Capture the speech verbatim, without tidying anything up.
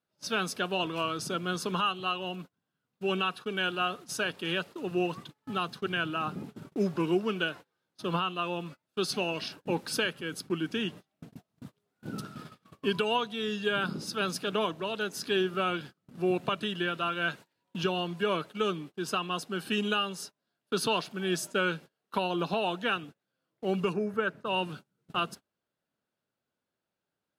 svenska valrörelse, men som handlar om vår nationella säkerhet och vårt nationella oberoende, som handlar om försvars- och säkerhetspolitik. Idag i Svenska Dagbladet skriver vår partiledare Jan Björklund tillsammans med Finlands försvarsminister Carl Hagen om behovet av att